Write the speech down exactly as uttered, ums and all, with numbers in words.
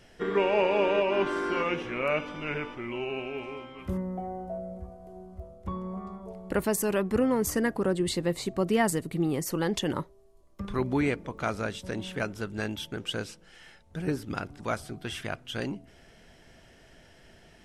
Profesor Brunon Synek urodził się we wsi Podjazy w gminie Sulęczyno. Próbuję pokazać ten świat zewnętrzny przez pryzmat własnych doświadczeń.